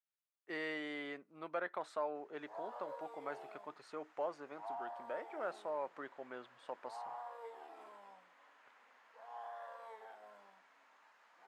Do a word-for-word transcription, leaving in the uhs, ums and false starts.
E no Better Call Saul ele conta um pouco mais do que aconteceu pós-eventos do Breaking Bad ou é só prequel mesmo, só passando?